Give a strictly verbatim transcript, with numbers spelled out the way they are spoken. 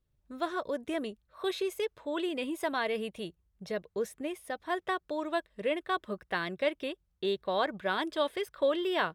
वह उद्यमी खुशी से फूली नहीं समा रही थी जब उसने सफलतापूर्वक ऋण का भुगतान करके एक और ब्रांच ऑफिस खोल लिया।